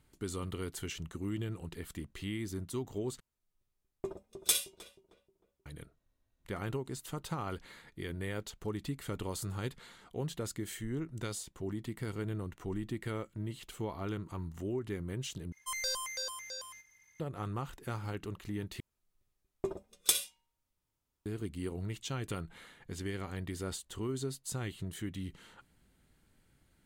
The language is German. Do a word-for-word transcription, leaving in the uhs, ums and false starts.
insbesondere zwischen Grünen und F D P, sind so groß. Der Eindruck ist fatal. Er nährt Politikverdrossenheit und das Gefühl, dass Politikerinnen und Politiker nicht vor allem am Wohl der Menschen im sondern an Machterhalt und Klientel der Regierung nicht scheitern. Es wäre ein desaströses Zeichen für die